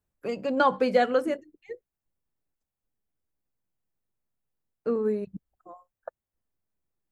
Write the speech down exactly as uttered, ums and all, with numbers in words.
Eh, No, pillar los siete. Uy, no.